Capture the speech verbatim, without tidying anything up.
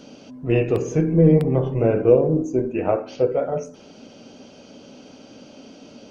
Weder Sydney noch Melbourne sind die Hauptstädte Australiens.